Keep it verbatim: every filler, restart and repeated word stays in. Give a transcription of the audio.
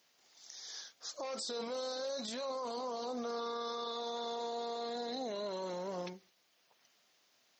فاطمه جانم